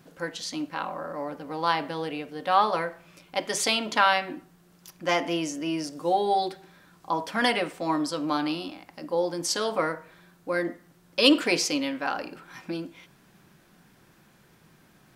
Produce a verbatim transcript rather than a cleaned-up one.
purchasing power or the reliability of the dollar, at the same time that these, these gold alternative forms of money, gold and silver, were increasing in value. I mean,